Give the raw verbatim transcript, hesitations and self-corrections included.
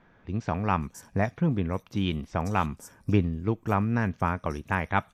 ถึงสองลำและเครื่องบินรบจีนสองลำบินลุกล้ำน่านฟ้าเกาหลีใต้ครับ